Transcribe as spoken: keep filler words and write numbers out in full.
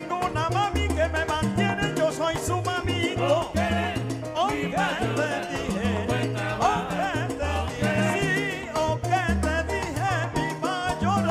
Una mami que me mantiene, yo soy su mamito. Okay. Oh, que te dije, oh, que te dije, sí, oh, que te dije, mi mayor.